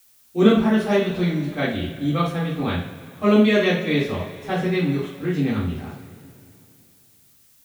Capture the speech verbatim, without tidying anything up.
오는 팔월 사일부터 육일까지 이박 삼일 동안 컬럼비아 대학교에서 차세대 무역수표를 진행합니다.